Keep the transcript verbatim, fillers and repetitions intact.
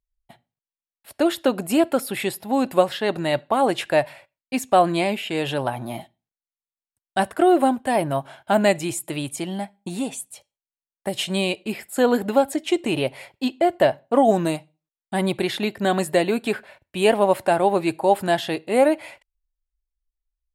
В то, что где-то существует волшебная палочка, исполняющая желание. Открою вам тайну, она действительно есть. Точнее, их целых двадцать четыре, и это руны. Они пришли к нам из далеких первого-второго веков нашей эры